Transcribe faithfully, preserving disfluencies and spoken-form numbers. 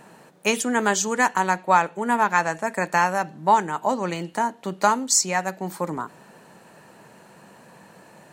És una mesura a la qual, una vegada decretada, bona o dolenta, tothom s'hi ha de conformar.